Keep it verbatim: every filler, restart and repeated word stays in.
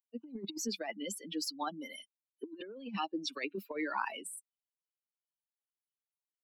quickly reduces redness in just one minute. It literally happens right before your eyes.